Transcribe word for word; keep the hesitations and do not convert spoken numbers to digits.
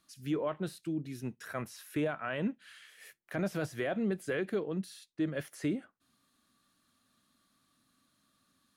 Wie ordnest du diesen Transfer ein? Kann das was werden mit Selke und dem F C?